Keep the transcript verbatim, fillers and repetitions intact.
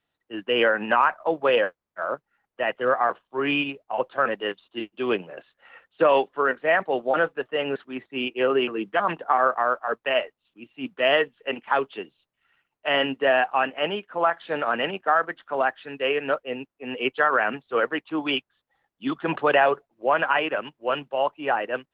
is they are not aware that there are free alternatives to doing this. So, for example, one of the things we see illegally dumped are, are, are beds. We see beds and couches. And uh, on any collection, on any garbage collection day in, in, in H R M, so every two weeks, you can put out one item, one bulky item